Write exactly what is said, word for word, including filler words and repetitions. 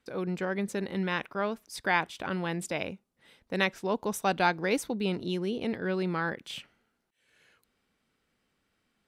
Odin Jorgensen and Matt Groth scratched on Wednesday. The next local sled dog race will be in Ely in early March.